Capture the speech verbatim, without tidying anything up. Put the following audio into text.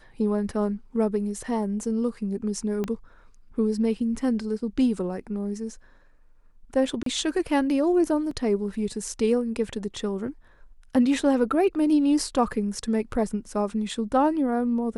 he went on, rubbing his hands and looking at Miss Noble, who was making tender little beaver-like noises. "There shall be sugar candy always on the table for you to steal and give to the children, and you shall have a great many new stockings to make presents of, and you shall darn your own mother.